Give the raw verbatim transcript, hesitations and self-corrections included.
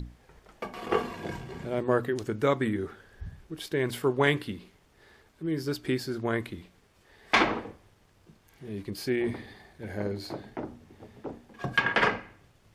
And I mark it with a W, which stands for wanky. That means this piece is wanky. And you can see it has